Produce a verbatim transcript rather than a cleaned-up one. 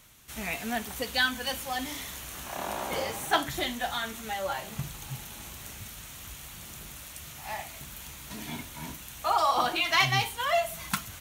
Alright, I'm going to have to sit down for this one. It is suctioned onto my leg. Alright. Oh, hear that nice noise?